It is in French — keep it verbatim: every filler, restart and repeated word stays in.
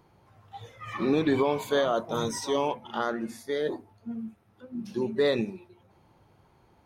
Nous devons faire attention à l'effet d'aubaine.